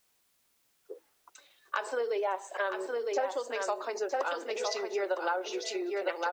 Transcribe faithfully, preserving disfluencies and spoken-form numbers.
Absolutely, yes. Um, Absolutely, TeleTools yes. makes all kinds of um, interesting gear that allows you to connect